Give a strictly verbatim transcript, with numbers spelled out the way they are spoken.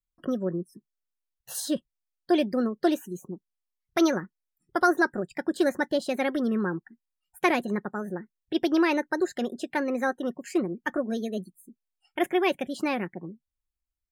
к невольнице. Щи! То ли дунул, то ли свистнул. Поняла. Поползла прочь, как учила смотрящая за рабынями мамка. Старательно поползла, приподнимая над подушками и чеканными золотыми кувшинами округлые ягодицы, раскрываясь, как речная раковина.